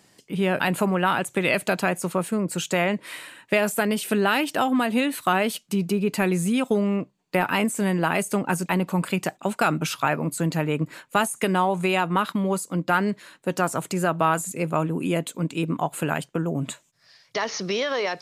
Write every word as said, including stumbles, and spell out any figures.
hier ein Formular als P D F-Datei zur Verfügung zu stellen. Wäre es dann nicht vielleicht auch mal hilfreich, die Digitalisierung der einzelnen Leistung, also eine konkrete Aufgabenbeschreibung zu hinterlegen, was genau wer machen muss, und dann wird das auf dieser Basis evaluiert und eben auch vielleicht belohnt? Das wäre ja